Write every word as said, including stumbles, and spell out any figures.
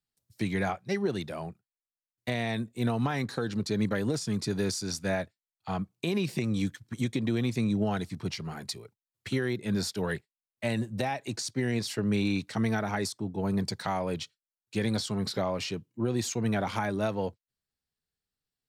figured out. They really don't. And, you know, my encouragement to anybody listening to this is that um, anything you you can do anything you want if you put your mind to it. Period. End of story. And that experience for me, coming out of high school, going into college, getting a swimming scholarship, really swimming at a high level,